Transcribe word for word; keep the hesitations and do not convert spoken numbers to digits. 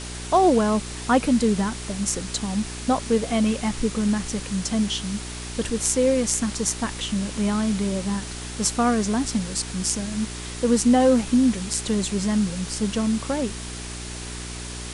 "Oh well, I can do that then," said Tom, not with any epigrammatic intention, but with serious satisfaction at the idea that, as far as Latin was concerned, there was no hindrance to his resembling Sir John Craik.